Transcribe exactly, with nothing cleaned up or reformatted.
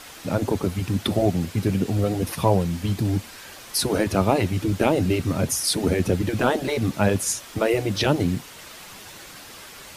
angucke, wie du Drogen, wie du den Umgang mit Frauen, wie du Zuhälterei, wie du dein Leben als Zuhälter, wie du dein Leben als Miami Gianni